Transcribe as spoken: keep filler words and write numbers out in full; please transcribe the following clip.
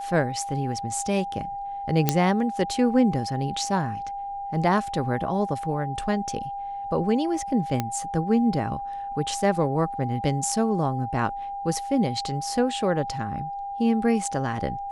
first that he was mistaken, and examined the two windows on each side, and afterward all the four and twenty. But when he was convinced that the window, which several workmen had been so long about, was finished in so short a time, he embraced Aladdin,